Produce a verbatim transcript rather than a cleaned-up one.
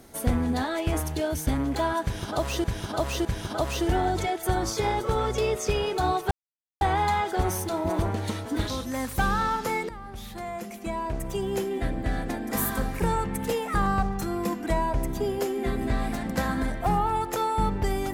Senna jest piosenka o, przy, o, przy, o przyrodzie, co się budzi z zimowego snu. Podlewamy nasze kwiatki, stokrotki, a tu bratki. Dbamy o to, by